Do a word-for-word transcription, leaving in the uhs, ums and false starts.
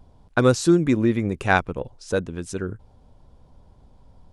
"I must soon be leaving the capital," said the visitor.